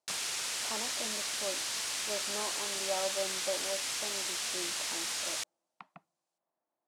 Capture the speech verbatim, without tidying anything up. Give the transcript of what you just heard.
Panic in Detroit was not on the album but was sung between concerts.